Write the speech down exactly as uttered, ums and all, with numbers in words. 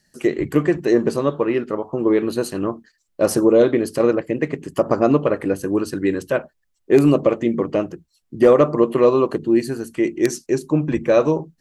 Que creo que te- empezando por ahí el trabajo en gobierno es ese, ¿no? Asegurar el bienestar de la gente que te está pagando para que le asegures el bienestar. Es una parte importante. Y ahora, por otro lado, lo que tú dices es que es, es complicado